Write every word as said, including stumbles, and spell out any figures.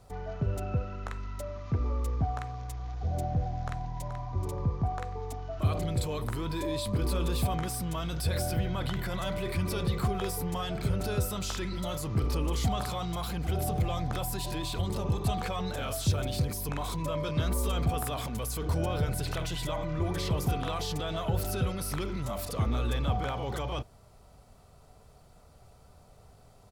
Talk würde ich bitterlich vermissen. Meine Texte wie Magie, kein Einblick hinter die Kulissen. Mein könnte es am Stinken, also bitte lusch mal dran. Mach ihn blitzeblank, dass ich dich unterbuttern kann. Erst schein ich nichts zu machen, dann benennst du ein paar Sachen. Was für Kohärenz, ich klatsch ich Lappen logisch aus den Latschen. Deine Aufzählung ist lückenhaft, Annalena Baerbock, aber